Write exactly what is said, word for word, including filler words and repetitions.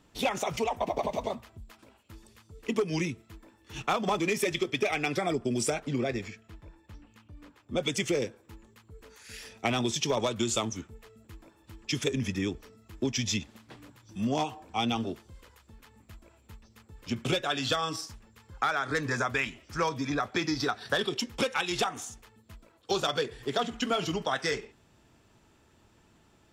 Qui en sa violence, il peut mourir. À un moment donné, il s'est dit que peut-être en entrant dans le Congo, ça, il aura des vues. Mais petit frère, en Angola, si tu vas avoir deux cents vues, tu fais une vidéo où tu dis, moi, en Angola, je prête allégeance à la reine des abeilles, Fleur de Lys, la P D G là. C'est-à-dire que tu prêtes allégeance aux abeilles. Et quand tu, tu mets un genou par terre,